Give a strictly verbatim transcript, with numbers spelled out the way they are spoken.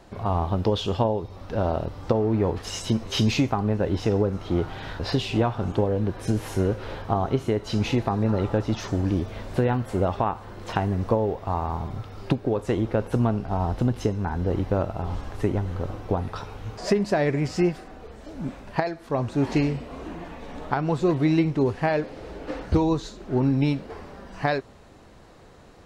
啊、呃，很多时候呃都有情情绪方面的一些问题，是需要很多人的支持啊、呃，一些情绪方面的一个去处理，这样子的话才能够啊、呃、度过这一个这么啊、呃、这么艰难的一个啊、呃、这样的关卡。Since I receive help from Suu Kyi, I'm also willing to help those who need help.